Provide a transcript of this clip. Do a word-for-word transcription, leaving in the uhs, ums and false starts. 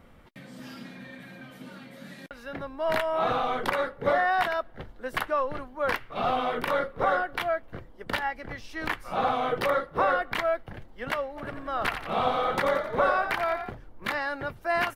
In the morning, hard work, work. Get up, let's go to work. Hard work, work. Hard work, you pack up your chutes. Hard work, work. Hard work, you load them up. Hard work, work. Hard work, manifest.